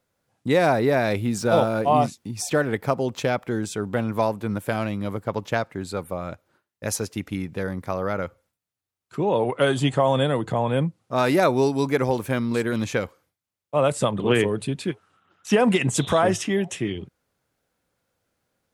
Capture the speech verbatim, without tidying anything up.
Yeah, yeah. He's uh, oh, awesome. he's, he started a couple chapters or been involved in the founding of a couple chapters of uh, S S D P there in Colorado. Cool. Is he calling in? Are we calling in? Uh, yeah, we'll we'll get a hold of him later in the show. Oh, that's something to look Wait. forward to too. See, I'm getting surprised here too.